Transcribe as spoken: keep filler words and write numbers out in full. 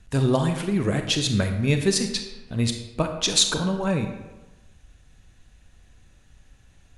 The lively wretch has made me a visit, and is but just gone away.